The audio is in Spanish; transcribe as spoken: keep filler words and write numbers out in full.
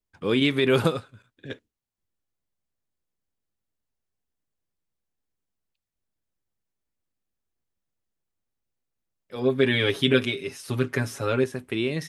Oye, pero oh, pero me imagino que es súper cansador esa experiencia.